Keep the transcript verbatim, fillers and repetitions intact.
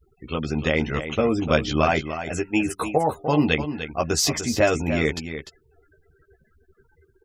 The club is in danger of closing by July as it needs core funding of the sixty thousand a year.